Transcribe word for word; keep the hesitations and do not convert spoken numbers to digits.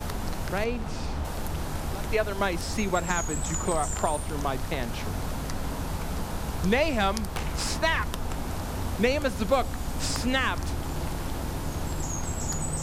right? Let the other mice see what happens. You crawl through my pantry. Nahum, snap. Nahum is the book, snapped